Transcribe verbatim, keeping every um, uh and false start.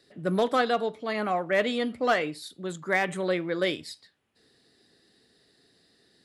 The multi-level plan already in place was gradually released.